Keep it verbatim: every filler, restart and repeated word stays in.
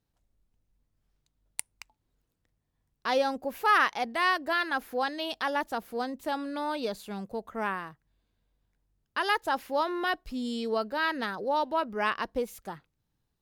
Ayɔnkofa a ɛda Ghanafoɔ ne Alatafoɔ ntam no yɛ soronko koraa. Alatafoɔ mma pii wɔ Ghana wɔrebɔ bra apɛ sika.